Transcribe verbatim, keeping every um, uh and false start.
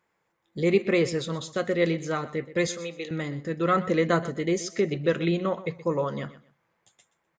Le riprese sono state realizzate presumibilmente durante le date tedesche di Berlino e Colonia.